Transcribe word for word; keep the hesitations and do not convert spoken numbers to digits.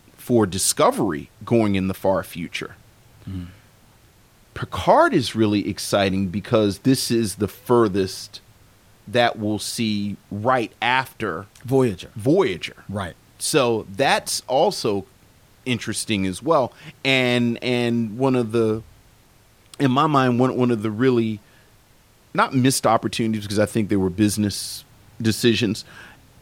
for Discovery going in the far future. Mm. Picard is really exciting because this is the furthest that we'll see right after Voyager. Voyager. Right. So that's also interesting as well. And and one of the, in my mind, one, one of the really, not missed opportunities because I think they were business decisions,